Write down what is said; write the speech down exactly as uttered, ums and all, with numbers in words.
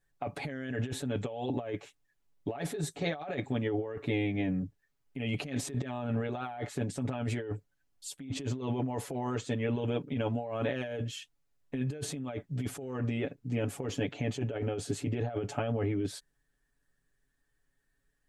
a parent or just an adult, like life is chaotic when you're working, and, you know, you can't sit down and relax. And sometimes your speech is a little bit more forced and you're a little bit, you know, more on edge. And it does seem like before the, the unfortunate cancer diagnosis, he did have a time where he was